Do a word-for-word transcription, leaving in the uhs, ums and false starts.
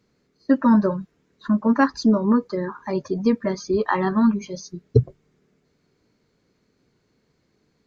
Cependant, son compartiment moteur a été déplacé à l'avant du châssis.